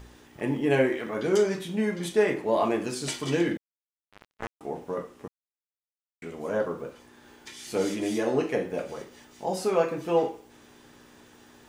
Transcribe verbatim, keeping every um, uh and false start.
And, you know, you're like, oh, it's a noob mistake. Well, I mean, this is for noobs or pro, pro or whatever, but so, you know, you got to look at it that way. Also, I can feel